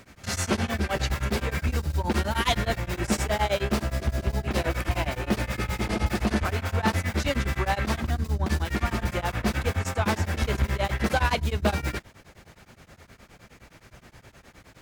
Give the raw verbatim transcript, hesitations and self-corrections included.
seeing what you do, you're beautiful, and I love you to say, you'll be okay. Party dress and gingerbread, my number one, my crown dad, get the stars and kiss me, dad, 'cause I give up.